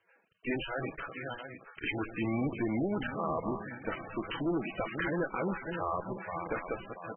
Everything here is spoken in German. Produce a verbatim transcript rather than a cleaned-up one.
die Entscheidung treffen. Ich muss den Mut, den Mut haben, das zu tun. Ich darf keine Angst haben, dass das